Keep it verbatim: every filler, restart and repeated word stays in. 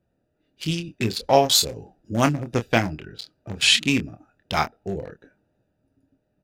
He is also one of the founders of schema dot org.